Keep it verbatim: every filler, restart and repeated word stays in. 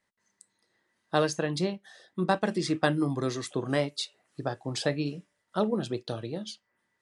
A l'estranger va participar en nombrosos torneigs i va aconseguir algunes victòries.